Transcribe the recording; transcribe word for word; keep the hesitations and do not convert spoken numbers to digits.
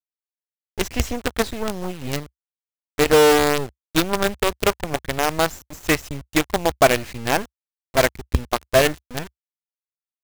Es que siento que eso iba muy bien, pero de un momento a otro como que nada más se sintió como para el final, para que te impactara el final.